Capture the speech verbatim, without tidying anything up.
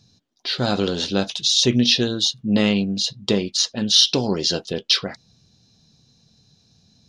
Travelers left signatures, names, dates, and stories of their trek.